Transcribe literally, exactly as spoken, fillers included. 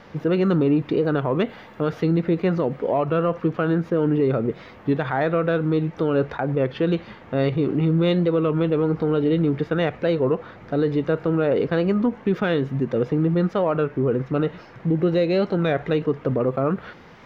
হিসেবে কিন্তু মেরিট এখানে হবে এবং সিগনিফিকেন্স অর্ডার অফ প্রিফারেন্সের অনুযায়ী হবে। যেটা হায়ার অর্ডার মেরিট তোমাদের থাকবে অ্যাকচুয়ালি হিউম্যান ডেভেলপমেন্ট এবং তোমরা যদি নিউট্রিশনে অ্যাপ্লাই করো তাহলে যেটা তোমরা এখানে কিন্তু প্রিফারেন্স দিতে হবে, সিগনিফিকেন্স অফ অর্ডার প্রিফারেন্স মানে দুটো জায়গায়ও তোমরা অ্যাপ্লাই করতে পারো, কারণ